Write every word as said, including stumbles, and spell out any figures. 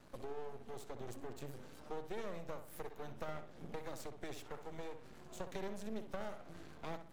do pescador esportivo poder ainda frequentar, pegar seu peixe para comer. Só queremos limitar a